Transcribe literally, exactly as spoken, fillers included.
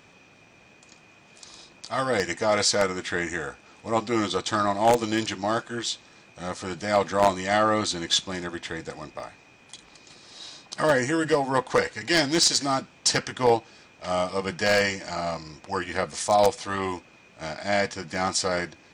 Alright, it got us out of the trade here. What I'll do is I'll turn on all the ninja markers uh, for the day. I'll draw on the arrows and explain every trade that went by. Alright, here we go real quick. Again, this is not typical uh, of a day um, where you have the follow through, uh, add to the downside